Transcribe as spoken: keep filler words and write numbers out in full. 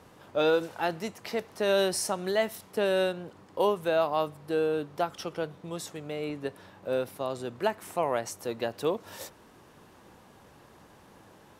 Um, I did keep uh, some left um, over of the dark chocolate mousse we made uh, for the Black Forest gâteau.